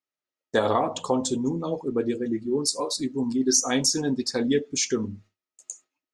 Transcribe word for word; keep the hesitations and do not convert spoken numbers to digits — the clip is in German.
Der Rat konnte nun auch über die Religionsausübung jedes Einzelnen detailliert bestimmen.